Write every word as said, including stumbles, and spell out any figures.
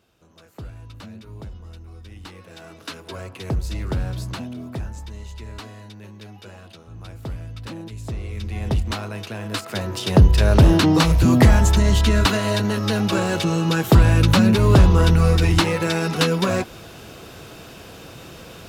Weil du immer nur wie jeder andere Wack M C rappst. Nein, du kannst nicht gewinnen in dem Battle, my friend. Denn ich seh in dir nicht mal ein kleines Quäntchen Talent. Und du kannst nicht gewinnen in dem Battle, my friend. Weil du immer nur wie jeder andere Wack